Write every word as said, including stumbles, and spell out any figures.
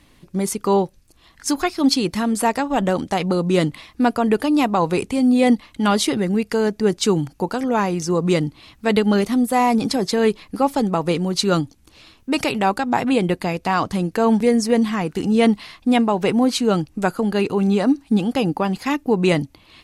Mexico. Du khách không chỉ tham gia các hoạt động tại bờ biển mà còn được các nhà bảo vệ thiên nhiên nói chuyện về nguy cơ tuyệt chủng của các loài rùa biển và được mời tham gia những trò chơi góp phần bảo vệ môi trường. Bên cạnh đó, các bãi biển được cải tạo thành công viên duyên hải tự nhiên nhằm bảo vệ môi trường và không gây ô nhiễm những cảnh quan khác của biển.